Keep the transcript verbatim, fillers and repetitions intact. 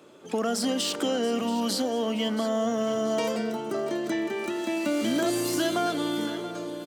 پر از عشق روزای من. نبض من